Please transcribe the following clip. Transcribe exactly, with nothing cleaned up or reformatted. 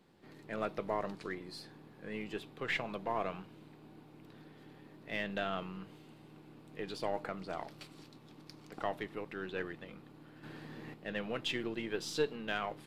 and let the bottom freeze. And then you just push on the bottom, and um, it just all comes out. The coffee filter is everything. And then once you leave it sitting out